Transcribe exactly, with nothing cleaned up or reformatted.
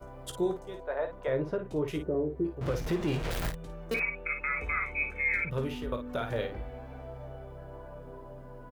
Scope के तहत cancer कोशिकाओं की उपस्थिति भविष्यवक्ता है।